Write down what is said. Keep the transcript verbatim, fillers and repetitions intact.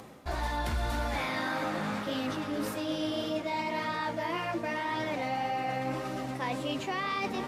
Can't you see that I'm her brother? 'Cause you tried to